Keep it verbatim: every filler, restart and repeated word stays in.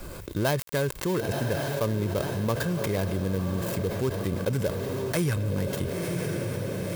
Lifestyle store ꯑꯁꯤꯗ ꯐꯪꯂꯤꯕ ꯃꯈꯜ ꯀꯌꯥꯒꯤ ꯃꯅꯝ ꯅꯨꯡꯁꯤꯕ ꯄꯣꯠꯁꯤꯡ ꯑꯗꯨꯗ ꯑꯩ ꯌꯥꯝ ꯅꯨꯡꯉꯥꯏꯈꯤ꯫